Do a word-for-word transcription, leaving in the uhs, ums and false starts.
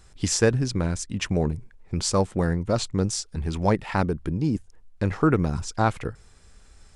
He said his Mass each morning, himself wearing vestments and his white habit beneath, and heard a Mass after.